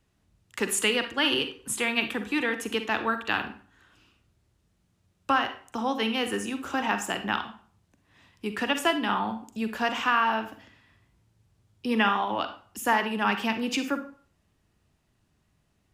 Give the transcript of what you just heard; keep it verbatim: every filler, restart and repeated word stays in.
could stay up late staring at a computer to get that work done. But the whole thing is, is you could have said no. You could have said no. You could have, you know, said, you know, I can't meet you for